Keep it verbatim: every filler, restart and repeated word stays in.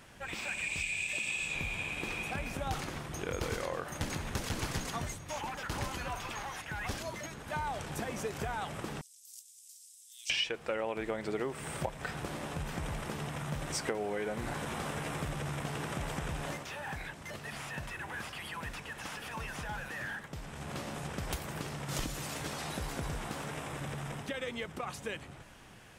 Yeah, they are. I'm spotted closing up on the roof, guys. I'm walking down. Tase it down. Shit, they're already going to the roof. Fuck. Let's go away then. ten. They've sent in a rescue unit to get the civilians out of there. Get in, you bastard!